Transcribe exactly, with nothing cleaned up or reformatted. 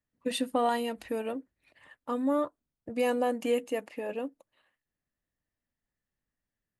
Koşu falan yapıyorum. Ama bir yandan diyet yapıyorum.